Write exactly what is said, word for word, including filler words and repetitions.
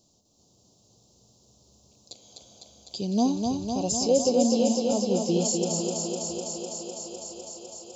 Кино «Расследование об убийстве».